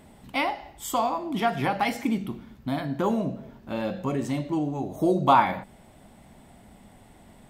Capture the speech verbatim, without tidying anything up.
É só, já já está escrito, né? Então, é, por exemplo, roubar.